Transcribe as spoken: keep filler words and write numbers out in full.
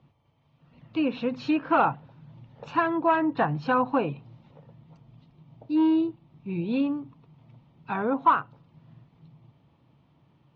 第十七课，参观展销会。一、语音儿化。